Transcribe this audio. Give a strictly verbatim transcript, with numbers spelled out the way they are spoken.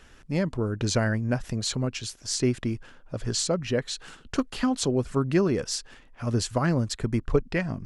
The emperor, desiring nothing so much as the safety of his subjects, took counsel with Virgilius how this violence could be put down.